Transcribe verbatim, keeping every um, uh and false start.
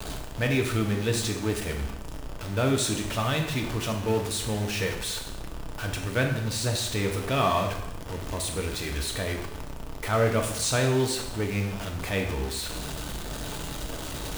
many of whom enlisted with him, and those who declined he put on board the small ships, and to prevent the necessity of a guard, or the possibility of escape, carried off the sails, rigging and cables.